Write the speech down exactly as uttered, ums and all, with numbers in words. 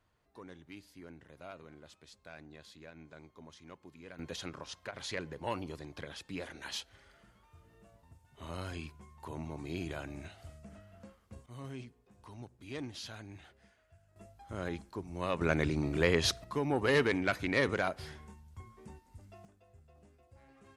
Con el vicio enredado en las pestañas y andan como si no pudieran desenroscarse al demonio de entre las piernas. ¡Ay, cómo miran! ¡Ay, cómo piensan! ¡Ay, cómo hablan el inglés! ¡Cómo beben la ginebra!